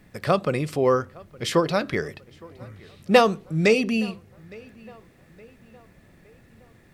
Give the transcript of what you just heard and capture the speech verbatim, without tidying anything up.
the company for a short time period. Now, maybe